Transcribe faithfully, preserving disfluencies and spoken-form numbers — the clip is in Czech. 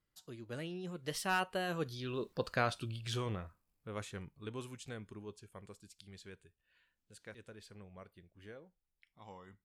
u jubilejního desátého dílu podcastu Geekzona ve vašem libozvučném průvodci fantastickými světy. Dneska je tady se mnou Martin Kužel. Ahoj.